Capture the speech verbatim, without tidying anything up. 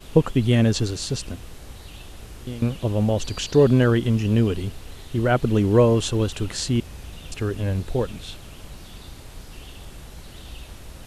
Hook began as his assistant. Being of a most extraordinary ingenuity, he rapidly rose so as to exceed his master in importance.